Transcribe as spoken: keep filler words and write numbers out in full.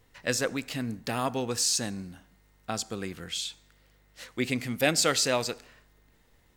is that we can dabble with sin as believers. We can convince ourselves that